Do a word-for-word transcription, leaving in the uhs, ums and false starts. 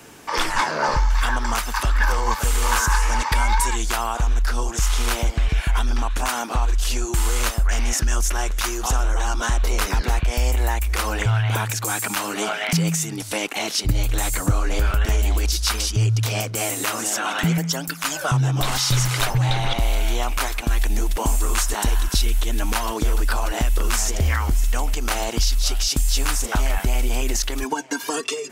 I'm a motherfucking overlist. When it comes to the yard, I'm the coolest kid. I'm in my prime barbecue rib, and it smells like pubes all around my dick. I blockade like a goalie, pockets guacamole. Checks in effect at your neck like a rollie. Lady with your chick, she ate the cat daddy lonely. So I leave a jungle fever, I'm the mall, she's a Chloe. Yeah, I'm cracking like a newborn rooster. Take your chick in the mall, yeah, we call that boosting. Don't get mad, it's your chick, she choosing. Cat daddy haters screaming, what the fuck, hey?